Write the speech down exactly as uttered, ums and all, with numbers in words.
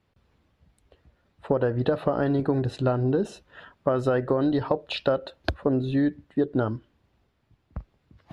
Vor der Wiedervereinigung des Landes war Saigon die Hauptstadt von Südvietnam.